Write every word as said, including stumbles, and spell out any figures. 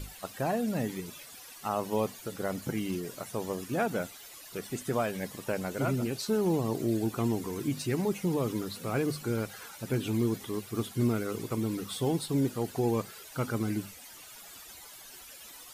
локальная вещь, а вот гран-при особого взгляда, то есть фестивальная крутая награда. Венеция у Волконогова. И тема очень важная, сталинская. Опять же, мы вот уже вспоминали «Утомленных солнцем» Михалкова, как она любит.